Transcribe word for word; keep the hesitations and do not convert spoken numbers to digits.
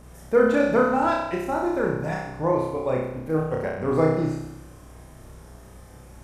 They're just, they're not, it's not that they're that gross, but like, they're, okay, there's like these